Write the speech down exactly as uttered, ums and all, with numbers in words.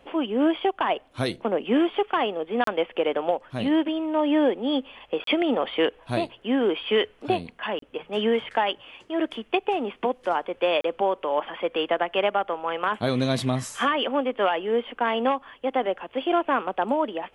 府有趣会、はい、この有趣会の字なんですけれども、はい、郵便の郵に趣味の趣、はい、で有趣で会ですね、有趣会による切手展にスポットを当ててレポートをさせていただければと思います。はい、お願いします。はい、本日は有趣会の矢田部勝弘さん、また毛利康